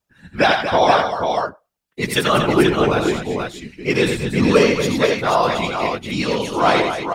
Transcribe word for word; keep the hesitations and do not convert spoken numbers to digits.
that car, car. It's an unbelievable S U V. It is new age technology. It feels right.